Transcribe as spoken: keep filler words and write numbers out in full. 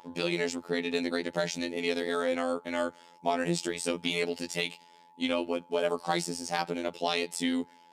billionaires were created in the Great Depression than any other era in our in our modern history. So being able to take, you know, what whatever crisis has happened and apply it to